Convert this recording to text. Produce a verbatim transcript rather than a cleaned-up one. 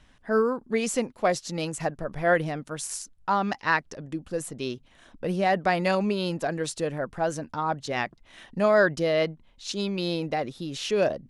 Her recent questionings had prepared him for some act of duplicity, but he had by no means understood her present object, nor did she mean that he should.